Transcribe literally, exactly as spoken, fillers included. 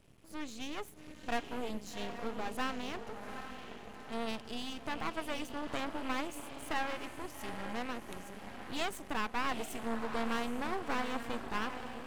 Todos os dias para corrigir o vazamento é, e tentar fazer isso no tempo mais célere possível, né, Matheus? E esse trabalho, segundo o DEMAI, não vai afetar